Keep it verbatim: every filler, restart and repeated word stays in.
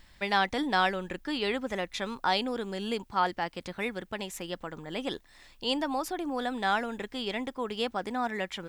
தமிழ்நாட்டில் நாளொன்றுக்கு எழுபது லட்சம் ஐநூறு மில்லி பால் பாக்கெட்டுகள் விற்பனை செய்யப்படும் நிலையில் இந்த மோசடி மூலம் நாளொன்றுக்கு இரண்டு கோடியே பதினாறு லட்சம்